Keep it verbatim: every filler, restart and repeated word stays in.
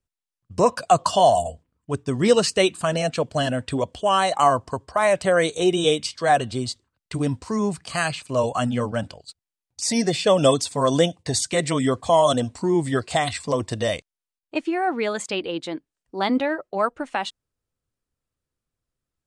Book a call with the Real Estate Financial Planner to apply our proprietary eighty-eight strategies to improve cash flow on your rentals. See the show notes for a link to schedule your call and improve your cash flow today. If you're a real estate agent, lender, or professional,